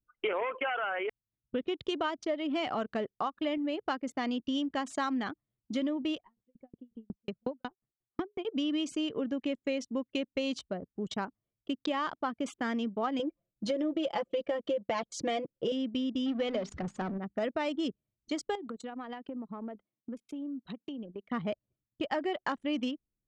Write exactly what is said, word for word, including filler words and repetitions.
ये हो क्या रहा है? क्रिकेट की बात चल रही है और कल ऑकलैंड में पाकिस्तानी टीम का सामना जनूबी अफ्रीका की टीम से होगा। हमने बीबीसी उर्दू के फेसबुक के पेज पर पूछा कि क्या पाकिस्तानी बॉलिंग जनूबी अफ्रीका के batsman A B D Villiers का सामना कर पाएगी, जिस पर गुजरामाला के मोहम्मद वसीम भट्टी ने लिखा है कि अगर अफरीदी